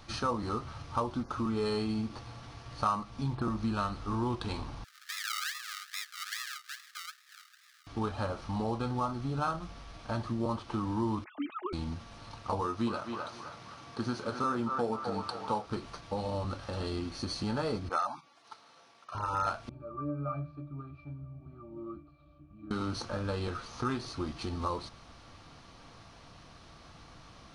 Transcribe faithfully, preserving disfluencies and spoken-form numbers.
show you how to create some inter-V LAN routing. We have more than one V LAN and we want to route in our V LAN. This is a very important topic on a C C N A exam. Uh, in a real life situation we would use a layer three switch in most